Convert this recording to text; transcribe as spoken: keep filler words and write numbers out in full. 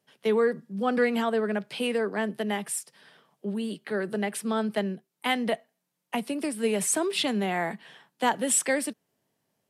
They were wondering how they were going to pay their rent the next week or the next month. And, and I think there's the assumption there that this scarcity